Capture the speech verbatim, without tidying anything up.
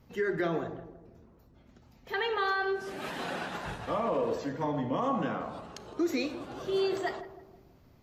You're going. Coming, Mom. Oh, so you're calling me Mom now. Who's he? He's